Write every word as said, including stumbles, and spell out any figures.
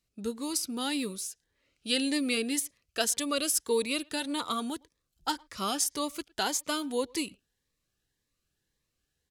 بہٕ گوس مایوس ییٚلہ نہٕ میٲنس کسٹمرس کوریر کرنہٕ آمت اکھ خاص تحفہٕ تس تام ووتُے۔